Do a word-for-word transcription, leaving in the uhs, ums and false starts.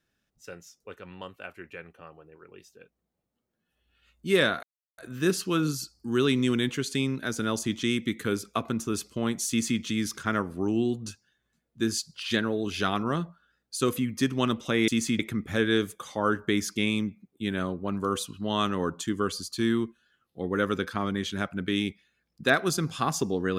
since like a month after Gen Con when they released it. Yeah, this was really new and interesting as an L C G because up until this point, C C Gs kind of ruled this general genre. So if you did want to play a C C G competitive card-based game, you know, one versus one or two versus two or whatever the combination happened to be, that was impossible really